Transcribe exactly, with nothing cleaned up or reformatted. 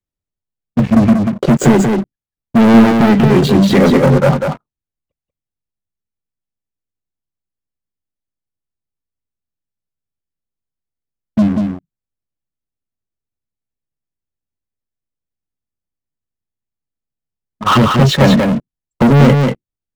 きつい。入浴で一日が違うだ。うん。は、確かに。それ